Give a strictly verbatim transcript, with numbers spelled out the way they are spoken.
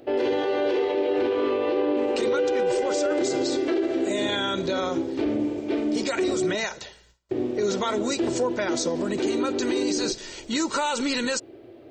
Came up to me before services, and uh, he got he was mad. It was about a week before Passover, and he came up to me and he says, "You caused me to miss